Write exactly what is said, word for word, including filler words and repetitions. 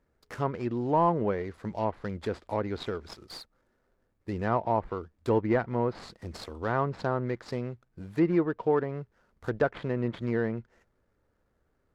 come a long way from offering just audio services. They now offer Dolby Atmos and surround sound mixing, video recording, production and engineering,